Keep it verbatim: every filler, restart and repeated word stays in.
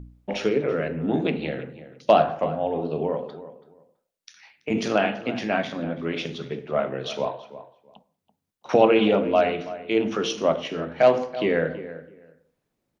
trailer and moving here, but from all over the world. Interla- international immigration is a big driver as well. Quality of life, infrastructure, healthcare,